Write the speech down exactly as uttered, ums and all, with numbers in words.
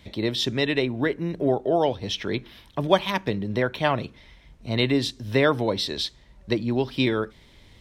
Executives submitted a written or oral history of what happened in their county, and it is their voices that you will hear.